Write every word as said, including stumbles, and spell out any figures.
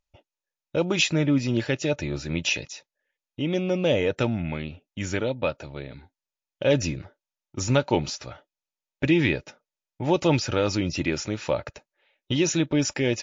Обычно люди не хотят ее замечать. Именно на этом мы и зарабатываем. Один. Знакомство. Привет. Вот вам сразу интересный факт. Если поискать